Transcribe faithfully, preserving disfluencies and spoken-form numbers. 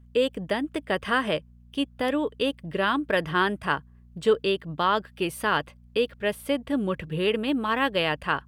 एक दंतकथा है कि तरु एक ग्राम प्रधान था जो एक बाघ के साथ एक प्रसिद्ध मुठभेड़ में मारा गया था।